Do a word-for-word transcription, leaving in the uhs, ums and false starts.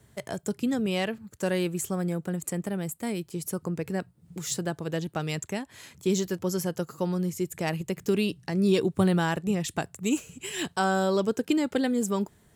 To kino Mier, ktoré je vyslovene úplne v centre mesta, je tiež celkom pekná, už sa dá povedať, že pamiatka. Tiež je to pozostatok komunistickej architektúry a nie je úplne márny a špatný, lebo to kino je podľa mňa zvonku